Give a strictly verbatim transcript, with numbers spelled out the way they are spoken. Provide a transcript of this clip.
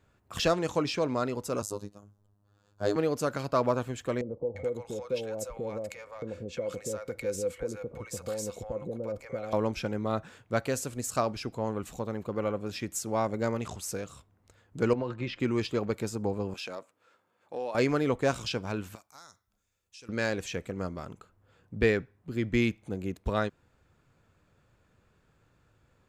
עכשיו אני יכול לשאול מה אני רוצה לעשות איתם. האם אני רוצה לקחת ארבעת אלפים שקלים בכל חודש לייצר הוראת קבע שמכניסה את הכסף לאיזה פוליסת חיסכון או קופת גמל או לא משנה מה, והכסף נסחר בשוק ההון ולפחות אני מקבל עליו איזושהי תשואה וגם אני חוסך ולא מרגיש כאילו יש לי הרבה כסף בעובר ושב. או האם אני לוקח עכשיו הלוואה של מאה אלף שקל מהבנק בריבית נגיד פריים